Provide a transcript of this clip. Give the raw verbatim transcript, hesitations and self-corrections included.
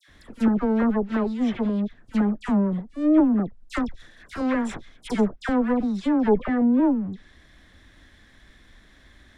You believe it may usually my own unit, but alas, it is already yielded on me.